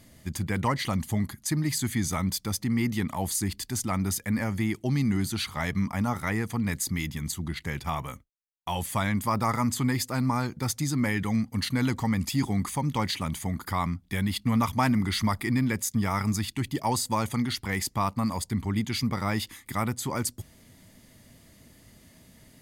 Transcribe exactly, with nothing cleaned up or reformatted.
Der Deutschlandfunk ziemlich suffisant, dass die Medienaufsicht des Landes N R W ominöse Schreiben einer Reihe von Netzmedien zugestellt habe. Auffallend war daran zunächst einmal, dass diese Meldung und schnelle Kommentierung vom Deutschlandfunk kam, der nicht nur nach meinem Geschmack in den letzten Jahren sich durch die Auswahl von Gesprächspartnern aus dem politischen Bereich geradezu als